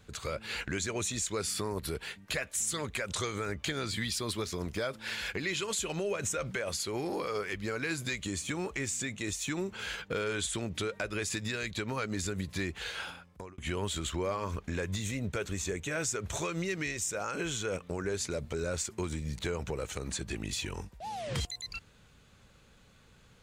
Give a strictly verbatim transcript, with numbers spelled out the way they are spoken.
Le zéro six soixante quatre cent quatre-vingt-quinze huit cent soixante-quatre. Les gens sur mon WhatsApp perso, euh, eh bien, laissent des questions et ces questions euh, sont adressées directement à mes invités. En l'occurrence, ce soir, la divine Patricia Cass. Premier message, on laisse la place aux éditeurs pour la fin de cette émission.